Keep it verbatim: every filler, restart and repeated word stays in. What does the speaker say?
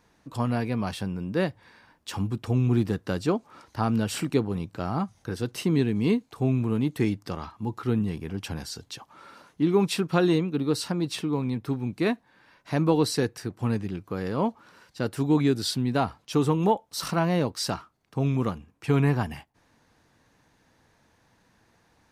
건하게 마셨는데 전부 동물이 됐다죠. 다음날 술 깨보니까. 그래서 팀 이름이 동물원이 돼 있더라. 뭐 그런 얘기를 전했었죠. 일공칠팔 님 그리고 삼이칠공 님 두 분께 햄버거 세트 보내드릴 거예요. 자, 두 곡 이어 듣습니다. 조성모 사랑의 역사, 동물원, 변해가네.